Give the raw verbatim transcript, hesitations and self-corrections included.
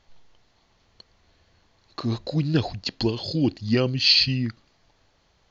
какой нахуй теплоход ямщик